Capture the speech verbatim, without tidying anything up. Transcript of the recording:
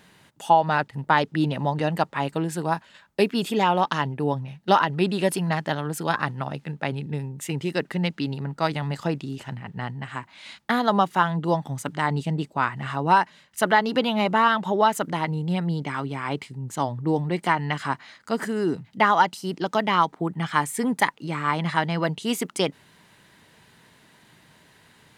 พอมาถึงปลายปีเนี่ยมองย้อนกลับไปก็รู้สึกว่าเอ้ยปีที่แล้วเราอ่านดวงเนี่ยเราอ่านไม่ดีก็จริงนะแต่เรารู้สึกว่าอ่านน้อยเกินไปนิดนึงสิ่งที่เกิดขึ้นในปีนี้มันก็ยังไม่ค่อยดีขนาดนั้นนะคะอ่ะเรามาฟังดวงของสัปดาห์นี้กันดีกว่านะคะว่าสัปดาห์นี้เป็นยังไงบ้างเพราะว่าสัปดาห์นี้เนี่ยมีดาวย้ายถึงสองดวงด้วยกันนะคะก็คือดาวอาทิตย์แล้วก็ดาวพุธนะคะซึ่งจะย้ายนะคะในวันที่สิบเจ็ด